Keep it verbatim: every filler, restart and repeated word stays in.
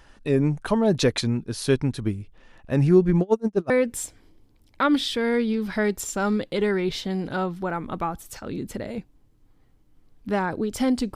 in Comrade Jackson is certain to be, and he will be more than delighted. I'm sure you've heard some iteration of what I'm about to tell you today. That we tend to